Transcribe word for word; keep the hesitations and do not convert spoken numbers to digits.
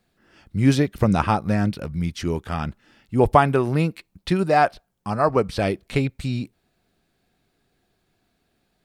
music from the Hotlands of Michoacan. Khan. You will find a link to that on our website, K P